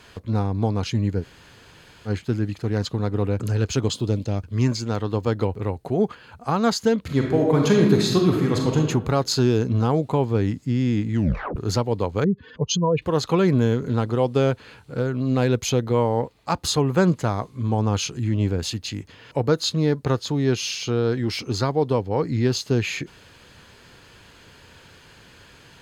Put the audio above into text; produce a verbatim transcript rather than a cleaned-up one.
na Monash University. Miałeś wtedy wiktoriańską nagrodę najlepszego studenta międzynarodowego roku, a następnie po ukończeniu tych studiów i rozpoczęciu pracy naukowej i zawodowej otrzymałeś po raz kolejny nagrodę najlepszego absolwenta Monash University. Obecnie pracujesz już zawodowo i jesteś